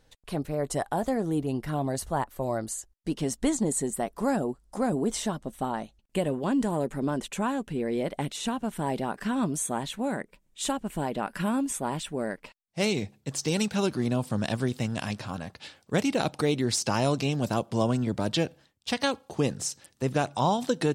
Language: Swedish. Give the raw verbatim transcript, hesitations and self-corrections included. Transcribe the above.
compared to other leading commerce platforms. Because businesses that grow, grow with Shopify. Get a one dollar per month trial period at shopify.com slash work. Shopify.com slash work. Hey, it's Danny Pellegrino from Everything Iconic. Ready to upgrade your style game without blowing your budget? Check out Quince. They've got all the good